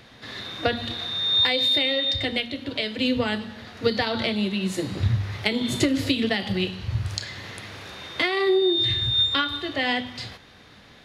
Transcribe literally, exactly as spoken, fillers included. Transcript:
But I felt connected to everyone without any reason, and still feel that way. And after that,